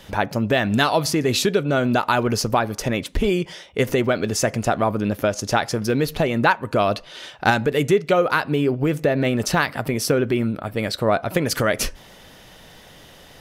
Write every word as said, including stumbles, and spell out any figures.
impact on them. Now, obviously, they should have known that I would have survived with ten H P if they went with the second attack rather than the first attack. So it was a misplay in that regard. Uh, but they did go at me with their main attack. I think it's Solar Beam. I think that's correct. I think that's correct.